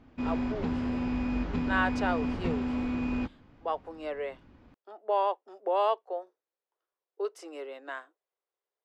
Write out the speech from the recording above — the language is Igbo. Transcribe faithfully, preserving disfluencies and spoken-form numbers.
agba uhie na-acha uhie uhie gbakwunyere mkpo ọkụ o tinyere na